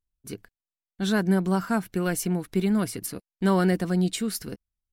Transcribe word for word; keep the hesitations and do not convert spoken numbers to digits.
Дик. Жадная блоха впилась ему в переносицу, но он этого не чувствует.